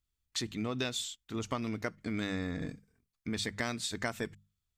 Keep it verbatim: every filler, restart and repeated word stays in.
ξεκινώντας τέλος πάντων με, με, με σεκάνς σε κάθε